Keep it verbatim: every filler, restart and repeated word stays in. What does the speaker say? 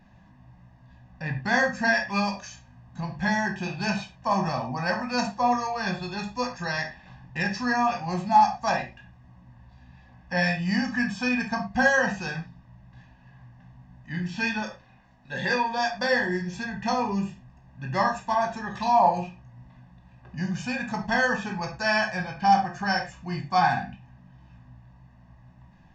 a bear track looks compared to this photo. Whatever this photo is of this foot track, it's real, it was not faked. And you can see the comparison. You can see the, the heel of that bear, you can see the toes, the dark spots of the claws. You can see the comparison with that and the type of tracks we find.